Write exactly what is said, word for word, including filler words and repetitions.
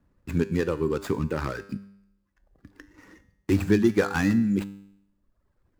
sich mit mir darüber zu unterhalten. Ich willige ein, mich